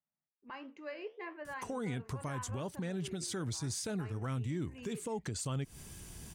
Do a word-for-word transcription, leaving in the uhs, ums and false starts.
Corient provides wealth management services centered around you. They focus on